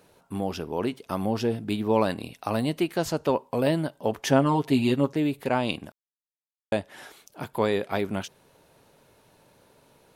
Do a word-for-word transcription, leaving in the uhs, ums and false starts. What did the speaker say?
môže voliť a môže byť volený. Ale netýka sa to len občanov tých jednotlivých krajín. Ako je aj v našej